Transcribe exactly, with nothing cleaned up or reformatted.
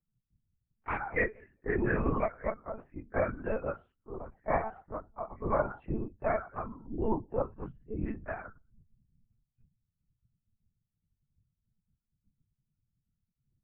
Aquest tenen la capacitat de desplaçar-se per la ciutat amb molta facilitat.